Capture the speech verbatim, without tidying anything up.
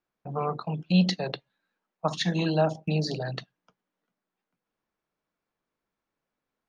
were completed after he left New Zealand.